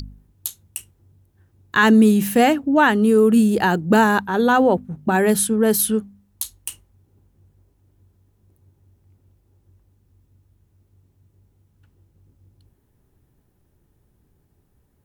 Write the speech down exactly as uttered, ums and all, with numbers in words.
Àmì ìfẹ́ wà ní orí àgbá aláwọ̀ pupa rẹ́súrẹ́sú.